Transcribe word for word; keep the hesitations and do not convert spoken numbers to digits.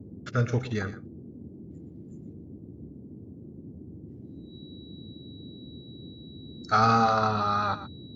Zaten çok iyi yani. Aa.